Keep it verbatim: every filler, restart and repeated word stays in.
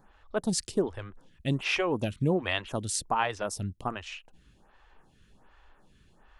Let us kill him, and show that no man shall despise us unpunished."